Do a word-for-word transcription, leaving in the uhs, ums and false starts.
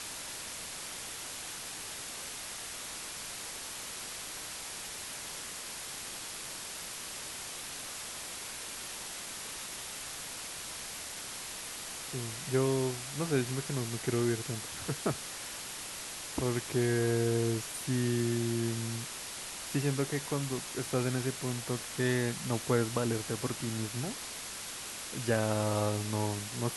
Sí, yo no sé, siento que no, no quiero vivir tanto. Porque sí, sí siento que cuando estás en ese punto que no puedes valerte por ti mismo, ya no, no